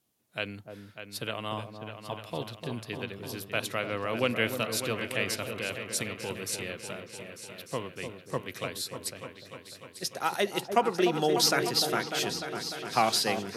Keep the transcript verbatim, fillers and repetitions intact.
and, and said it on our, our pod, didn't he, that it was his best drive ever. I wonder if that's still the case after Singapore this year, but it's probably probably close, I'd say. It's, it's probably more satisfaction passing